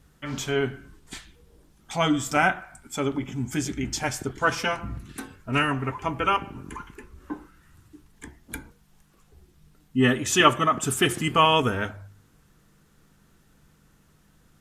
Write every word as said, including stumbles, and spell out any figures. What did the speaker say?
I'm going to close that so that we can physically test the pressure, and now I'm going to pump it up. Yeah, you see I've gone up to fifty bar there.